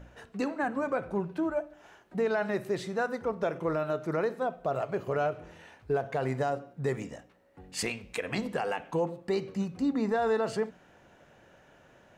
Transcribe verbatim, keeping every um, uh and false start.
de una nueva cultura de la necesidad de contar con la naturaleza para mejorar la calidad de vida. Se incrementa la competitividad de las empresas.